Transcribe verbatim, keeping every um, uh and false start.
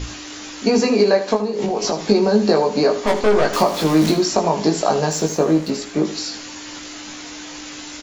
Using electronic modes of payment, there will be a proper record to reduce some of these unnecessary disputes.